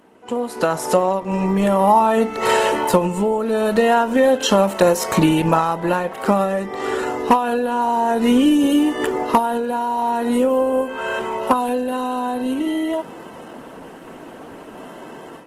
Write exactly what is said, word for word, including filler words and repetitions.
Das sagen wir heut, zum Wohle der Wirtschaft, das Klima bleibt kalt. Holladi, holladio, holladi.